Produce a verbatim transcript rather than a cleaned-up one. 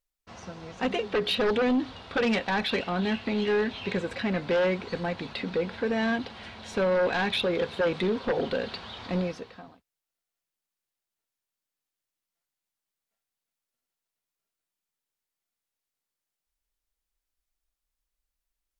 I think for children, putting it actually on their finger, because it's kind of big, it might be too big for that. So actually, if they do hold it and use it kind of like